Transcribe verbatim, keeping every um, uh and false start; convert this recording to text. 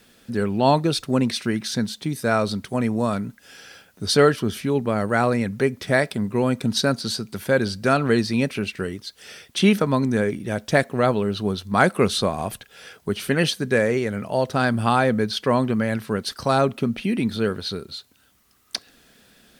their longest winning streak since two thousand twenty-one. The surge was fueled by a rally in big tech and growing consensus that the Fed is done raising interest rates. Chief among the uh, tech revelers was Microsoft, which finished the day in an all-time high amid strong demand for its cloud computing services.